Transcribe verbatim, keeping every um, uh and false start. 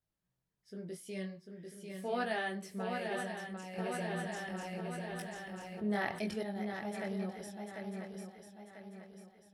so ein bisschen, so ein bisschen fordernd mal gesagt. Na, entweder nein, ich weiß gar nicht, ob es